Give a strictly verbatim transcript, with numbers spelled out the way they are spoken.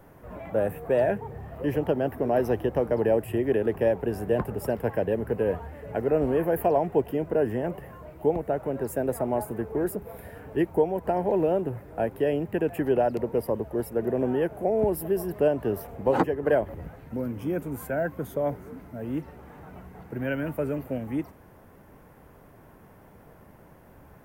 da F P E. E juntamente com nós aqui está o Gabriel Tigre, ele que é presidente do Centro Acadêmico de Agronomia, vai falar um pouquinho para a gente como está acontecendo essa mostra de curso e como está rolando aqui a interatividade do pessoal do curso de agronomia com os visitantes. Bom dia, Gabriel. Bom dia, tudo certo, pessoal? Aí, primeiramente fazer um convite